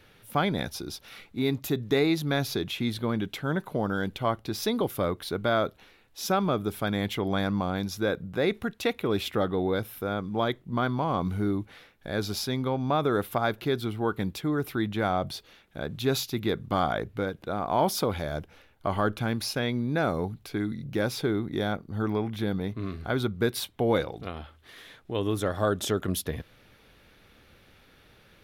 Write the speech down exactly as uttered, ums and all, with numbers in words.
finances. In today's message, he's going to turn a corner and talk to single folks about some of the financial landmines that they particularly struggle with, um, like my mom, who, as a single mother of five kids, was working two or three jobs uh, just to get by, but uh, also had a hard time saying no to, guess who? Yeah, her little Jimmy. Mm. I was a bit spoiled. Uh, well, those are hard circumstances.